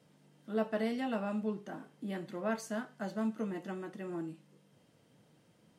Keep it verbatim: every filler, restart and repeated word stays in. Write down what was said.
La parella la va envoltar i, en trobar-se, es van prometre en matrimoni.